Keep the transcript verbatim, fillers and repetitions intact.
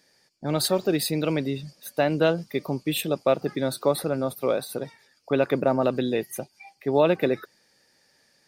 È una sorta di sindrome di Stendhal che colpisce la parte più nascosta del nostro essere, quella che brama la bellezza, che vuole che le